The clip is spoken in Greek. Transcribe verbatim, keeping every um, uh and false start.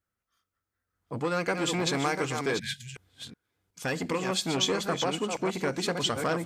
Οπότε αν κάποιος είναι σε Microsoft Edge, θα έχει πρόσβαση στην ουσία στα passwords που έχει κρατήσει από Safari